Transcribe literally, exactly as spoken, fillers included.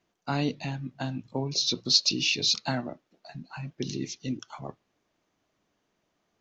I am an old superstitious Arab, and I believe in our